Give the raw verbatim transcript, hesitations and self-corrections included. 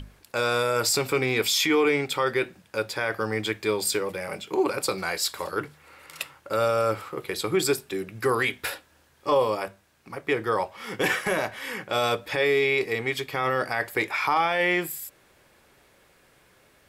Uh, Symphony of Shielding. Target attack or magic deals zero damage. Oh, that's a nice card. Uh, okay, so who's this dude? Gareep. Oh, I might be a girl. uh, pay a magic counter. Activate Hive.